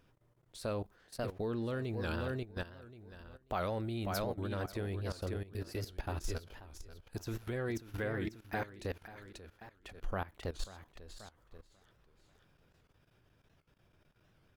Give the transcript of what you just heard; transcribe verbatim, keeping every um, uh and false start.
So, so if we're learning we're that, learning that, that, by all means, by all what means, we're not doing is, not doing is, is passive. Is passive. It's a very, it's very, very active, active, active to practice. practice.